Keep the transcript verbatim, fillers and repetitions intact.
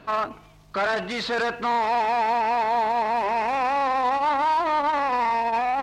करज जी सिर तो